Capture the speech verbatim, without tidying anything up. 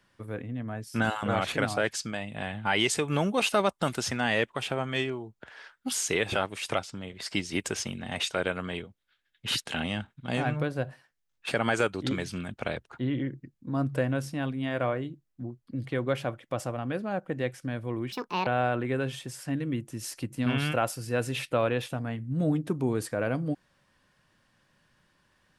Wolverine, mas Não, eu não, acho acho que que era não. só Acho. X-Men. É. Aí esse eu não gostava tanto, assim, na época, eu achava meio. Não sei, achava os traços meio esquisitos, assim, né? A história era meio estranha. Mas eu Ah, não. pois é. Acho que era mais adulto E, mesmo, né, pra época. e mantendo assim a linha herói, o- um que eu gostava que passava na mesma época de X-Men Evolution era a Liga da Justiça Sem Limites, que tinha os Hum, traços e as histórias também muito boas, cara. Era muito.